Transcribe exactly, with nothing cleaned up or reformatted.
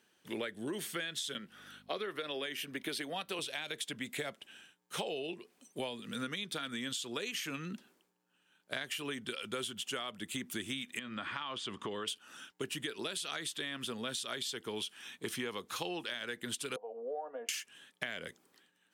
like roof vents and other ventilation because they want those attics to be kept cold. Well, in the meantime, the insulation actually d- does its job to keep the heat in the house, of course, but you get less ice dams and less icicles if you have a cold attic instead of a warmish attic.